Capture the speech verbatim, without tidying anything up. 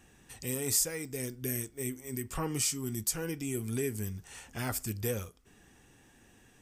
And they say that that they and they promise you an eternity of living after death.